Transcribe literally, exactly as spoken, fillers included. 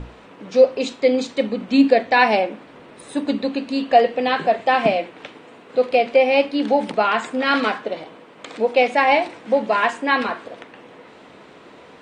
जो इष्टनिष्ठ बुद्धि करता है, सुख दुख की कल्पना करता है, तो कहते हैं कि वो वासना मात्र है। वो कैसा है? वो वासना मात्र।